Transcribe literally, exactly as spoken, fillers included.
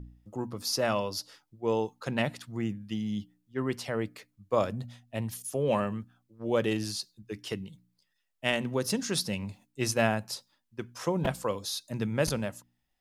group of cells will connect with the ureteric bud and form what is the kidney. And what's interesting is that the pronephros and the mesonephros